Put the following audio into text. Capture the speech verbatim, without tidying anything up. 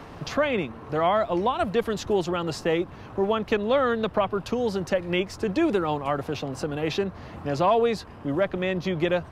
Training. There are a lot of different schools around the state where one can learn the proper tools and techniques to do their own artificial insemination. And as always, we recommend you get a